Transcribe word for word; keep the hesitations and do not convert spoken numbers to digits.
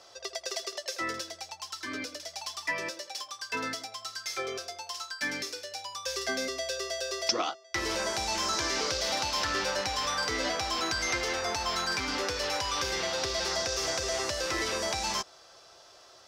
Drop.